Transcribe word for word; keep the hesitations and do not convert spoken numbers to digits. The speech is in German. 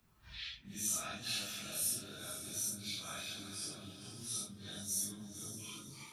Die seitliche Fresse der Wissenschaft ist